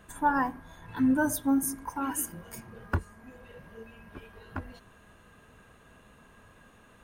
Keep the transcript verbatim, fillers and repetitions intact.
Fry, and this one's classic.